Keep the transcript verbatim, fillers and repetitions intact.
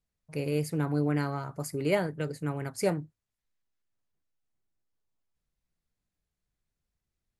que es una muy buena posibilidad, creo que es una buena opción.